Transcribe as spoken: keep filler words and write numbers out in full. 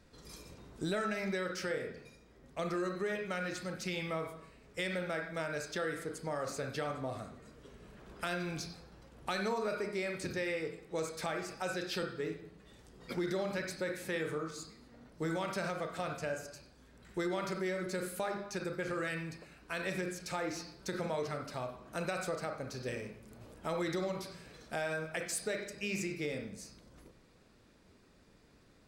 Learning their trade under a great management team of Eamon McManus, Jerry Fitzmaurice and John Mahan. And I know that the game today was tight, as it should be. We don't expect favours. We want to have a contest. We want to be able to fight to the bitter end, and if it's tight, to come out on top. And that's what happened today. And we don't uh, expect easy games.